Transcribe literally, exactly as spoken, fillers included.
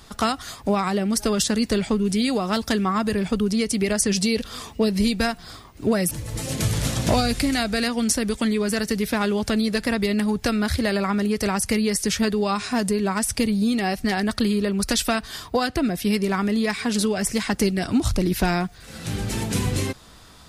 وعلى مستوى الشريط الحدودي وغلق المعابر الحدودية براس جدير وذهيبة وازن. وكان بلاغ سابق لوزارة الدفاع الوطني ذكر بأنه تم خلال العملية العسكرية استشهاد أحد العسكريين أثناء نقله إلى المستشفى، وتم في هذه العملية حجز أسلحة مختلفة.